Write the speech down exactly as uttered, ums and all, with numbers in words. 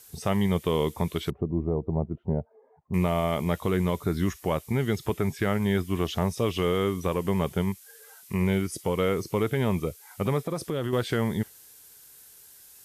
sami, no to konto się przedłuży automatycznie na, na kolejny okres już płatny, więc potencjalnie jest duża szansa, że zarobią na tym spore, spore pieniądze. Natomiast teraz pojawiła się